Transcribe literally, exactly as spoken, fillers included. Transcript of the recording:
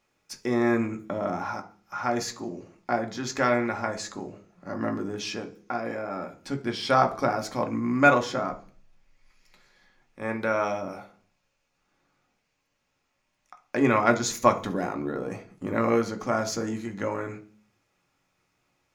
in uh, high school. I just got into high school. I remember this shit. I uh, took this shop class called Metal Shop. And, uh, you know, I just fucked around, really. You know, it was a class that you could go in